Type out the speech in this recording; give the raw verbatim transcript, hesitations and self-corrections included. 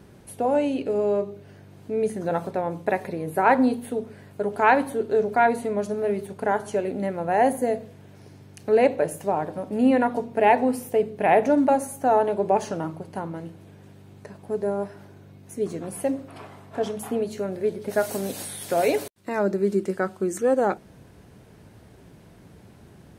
stoji, mislim da onako da vam prekrije zadnjicu, rukavicu, rukavicu i možda mrvicu kraći, ali nema veze. Lepa je stvarno, nije onako pregusta i predžambasta, nego baš onako taman. Tako da, sviđa mi se. Kažem, snimit ću vam da vidite kako mi stoji. Evo da vidite kako izgleda.